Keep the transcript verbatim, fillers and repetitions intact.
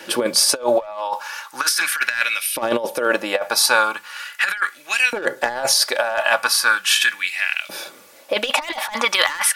which went so well. Listen for that in the final third of the episode. Heather, what other Ask uh, episodes should we have? It'd be kind of fun to do Ask